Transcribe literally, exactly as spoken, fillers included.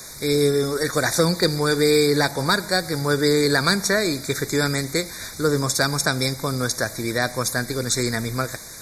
eh, el corazón que mueve la comarca, que mueve La Mancha y que efectivamente lo demostramos también con nuestra actividad constante y con ese dinamismo.